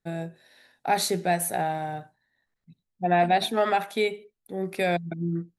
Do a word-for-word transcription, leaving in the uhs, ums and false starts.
Euh, ah, je sais pas, ça, ça m'a vachement marqué. Donc, euh,